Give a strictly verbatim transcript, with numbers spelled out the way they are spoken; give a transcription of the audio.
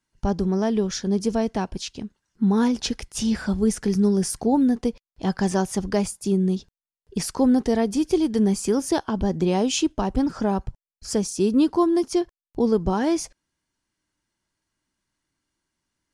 — подумала Лёша, надевая тапочки. Мальчик тихо выскользнул из комнаты и оказался в гостиной. Из комнаты родителей доносился ободряющий папин храп. В соседней комнате, улыбаясь,